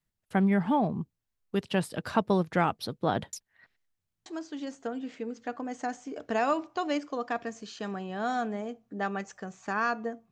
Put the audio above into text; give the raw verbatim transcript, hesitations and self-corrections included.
from your home with just a couple of drops of blood. Uma sugestão de filmes para começar a para eu talvez colocar para assistir amanhã, né, dar uma descansada.